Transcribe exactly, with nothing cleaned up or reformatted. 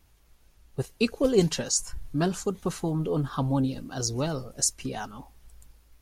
With equal interest, Melford performed on harmonium as well as piano.